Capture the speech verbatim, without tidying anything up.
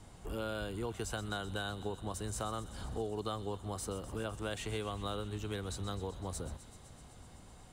yol kəsənlərdən qorxması, insanın oğrudan qorxması və yaxud vəhşi heyvanların hücum etməsindən qorxması.